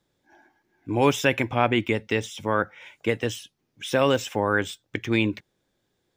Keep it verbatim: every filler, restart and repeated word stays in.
Most I can probably get this for, get this, sell this for is between